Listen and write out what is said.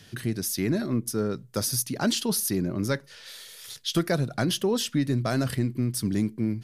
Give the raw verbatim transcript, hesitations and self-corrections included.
konkrete Szene und äh, das ist die Anstoßszene und sagt, Stuttgart hat Anstoß, spielt den Ball nach hinten zum linken